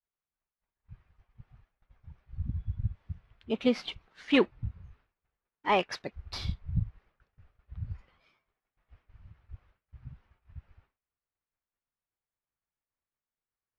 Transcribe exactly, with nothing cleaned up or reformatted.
At least few, I expect.